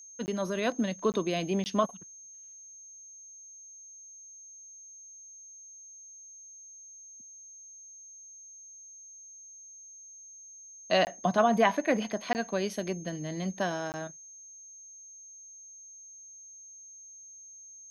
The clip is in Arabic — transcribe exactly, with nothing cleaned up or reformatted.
دي نظريات من الكتب يعني، دي مش مصر. آه، ما طبعا دي على فكرة دي كانت حاجة كويسة جدا، لأن أنت